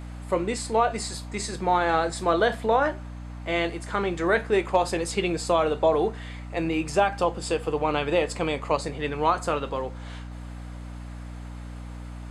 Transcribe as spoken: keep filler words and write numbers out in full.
from this light, this is this is my uh, this is my left light, and it's coming directly across and it's hitting the side of the bottle, and the exact opposite for the one over there, it's coming across and hitting the right side of the bottle.